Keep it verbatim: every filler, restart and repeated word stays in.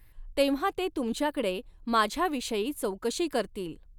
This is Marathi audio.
तेव्हा ते तुमच्याकडे माझ्याविषयी चौकशी करतील.